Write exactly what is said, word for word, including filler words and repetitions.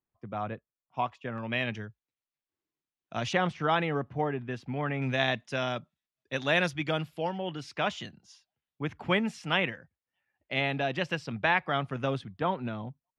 about it, Hawks general manager. Uh, Shams Charania reported this morning that uh, Atlanta's begun formal discussions with Quinn Snyder. And uh, just as some background for those who don't know,